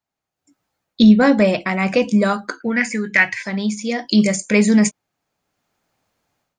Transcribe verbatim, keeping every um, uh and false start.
Hi va haver en aquest lloc una ciutat fenícia i després una estació.